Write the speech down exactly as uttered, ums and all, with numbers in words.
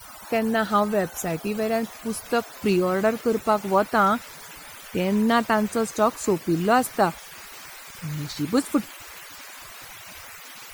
तेन्ना हांव वेबसायटी वेल्यान पुस्तक प्री ऑर्डर करपाक वतां तेन्ना तांचो स्टॉक सोंपिल्लो आसता. नशीबच फुट